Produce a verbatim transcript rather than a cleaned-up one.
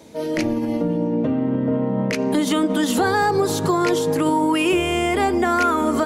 Juntos vamos construir a nova